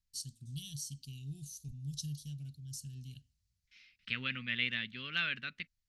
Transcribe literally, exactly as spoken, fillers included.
desayuné, así que uff, con mucha energía para comenzar el día. Qué bueno, me alegra. Yo la verdad te